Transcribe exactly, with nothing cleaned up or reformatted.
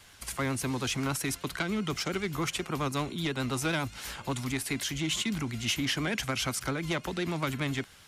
W trwającym od osiemnastej spotkaniu do przerwy goście prowadzą jeden do zera. O dwudziestej trzydzieści drugi dzisiejszy mecz warszawska Legia podejmować będzie